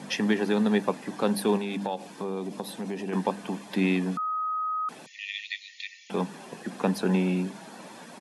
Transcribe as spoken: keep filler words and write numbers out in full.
invece secondo me fa più canzoni pop che possono piacere un po' a tutti, più canzoni